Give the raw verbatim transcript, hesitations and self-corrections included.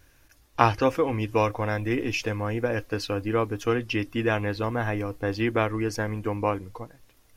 اهداف امیدوار کننده اجتماعی و اقتصادی را به طور جدی در نظام حیات‌پذیر بر روی زمین دنبال می‌کند.